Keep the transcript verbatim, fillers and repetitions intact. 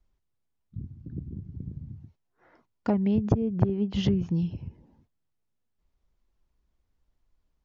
комедия девять жизней